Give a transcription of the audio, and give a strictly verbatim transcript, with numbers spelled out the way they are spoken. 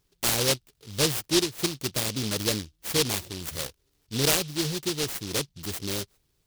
آیت وَذْکُرْ فِی الْکِتَابِ مریم سے ماخوذ ہے۔ مراد یہ ہے کہ وہ سورت جس میں